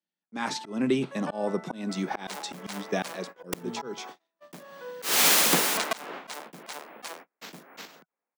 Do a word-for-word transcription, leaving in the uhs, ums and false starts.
masculinity and all the plans you have to use that as part of the church.